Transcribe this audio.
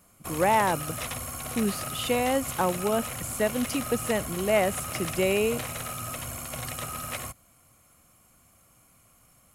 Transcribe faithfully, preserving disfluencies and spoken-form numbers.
Grab, whose shares are worth seventy percent less today